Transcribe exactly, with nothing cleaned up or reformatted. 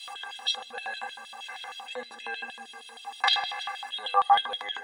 It's not bad. Pin's good. And then right click here.